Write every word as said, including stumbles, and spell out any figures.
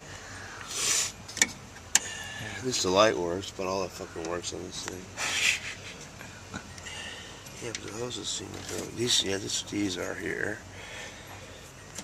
At least the light works, but all that fucking works on this thing. Yeah, but the hoses seem to go. These, yeah, this, these are here.